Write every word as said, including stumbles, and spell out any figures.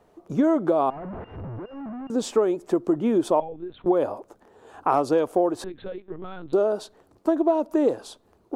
your God gave you the strength to produce all this wealth. Isaiah forty-six eight reminds us, think about this.